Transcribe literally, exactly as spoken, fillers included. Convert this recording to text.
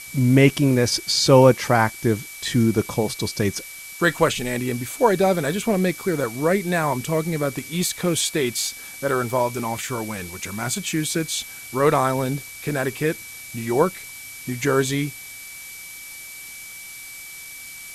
making this so attractive to the coastal states? Great question, Andy. And before I dive in, I just want to make clear that right now I'm talking about the East Coast states that are involved in offshore wind, which are Massachusetts, Rhode Island, Connecticut, New York, New Jersey,